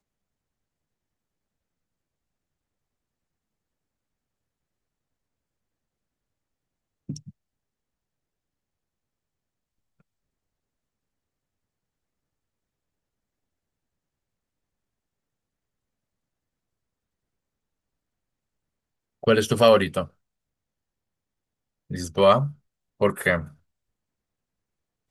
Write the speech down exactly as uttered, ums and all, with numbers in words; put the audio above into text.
¿Cuál es tu favorito? Lisboa. ¿Por qué?